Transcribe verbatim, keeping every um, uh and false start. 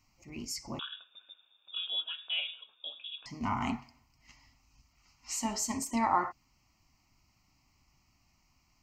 three squared to nine. So since there are